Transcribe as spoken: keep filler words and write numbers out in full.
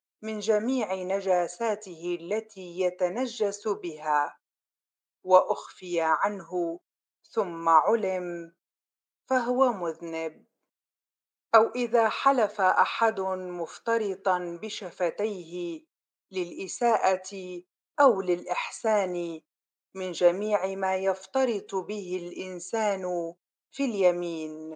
من جميع نجاساته التي يتنجس بها، وأخفي عنه ثم علم فهو مذنب. أو إذا حلف أحد مفترطا بشفتيه للإساءة أو للإحسان من جميع ما يفترط به الإنسان في اليمين،